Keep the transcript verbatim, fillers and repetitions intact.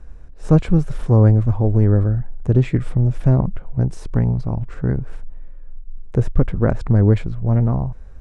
Such was the flowing of the holy river that issued from the fount whence springs all truth. This put to rest my wishes one and all.